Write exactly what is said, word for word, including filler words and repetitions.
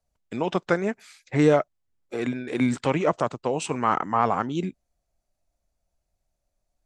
النقطة التانية هي ال- الطريقة بتاعت التواصل مع مع العميل.